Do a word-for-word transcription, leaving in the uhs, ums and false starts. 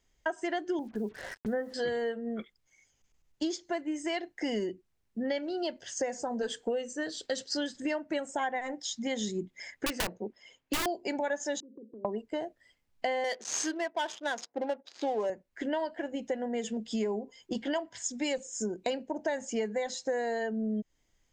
a ser adulto. Mas um, isto para dizer que, na minha percepção das coisas, as pessoas deviam pensar antes de agir. Por exemplo, eu, embora seja católica, Uh, se me apaixonasse por uma pessoa que não acredita no mesmo que eu e que não percebesse a importância desta,